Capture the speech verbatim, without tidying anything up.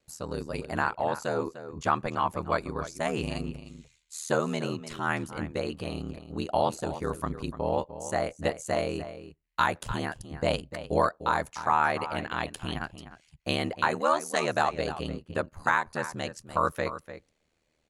Absolutely. And I also, jumping off of what you were saying, so many times in baking, we also hear from people say that say, I can't bake, or I've tried and I can't. And I will say about baking, the practice makes perfect.